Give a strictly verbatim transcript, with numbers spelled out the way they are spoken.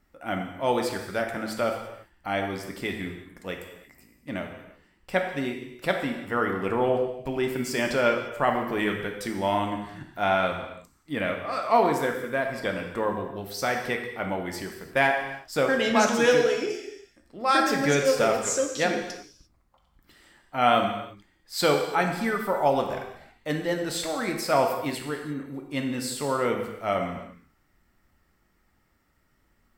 I'm always here for that kind of stuff. I was the kid who, like, you know, kept the kept the very literal belief in Santa probably a bit too long. Uh, you know, always there for that. He's got an adorable wolf sidekick. I'm always here for that. So her name is Lily. Good, lots of good stuff. It's so cute. Yep. Um, so I'm here for all of that. And then the story itself is written in this sort of um,